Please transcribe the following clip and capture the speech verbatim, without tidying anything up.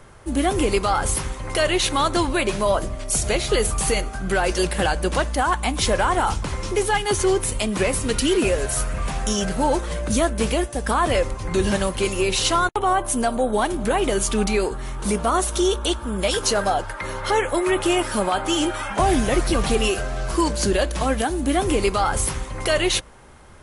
बिरंगे लिबास, करिश्मा the wedding mall, specialists in bridal khada dupatta and sharara, designer suits and dress materials. Eid हो या दिगर तकारिब, दुल्हनों के लिए शानबाद नंबर वन ब्राइडल स्टूडियो, लिबास की एक नई चमक, हर उम्र के खवातीन और लड़कियों के लिए खूबसूरत और रंग बिरंगे लिबास, करिश्मा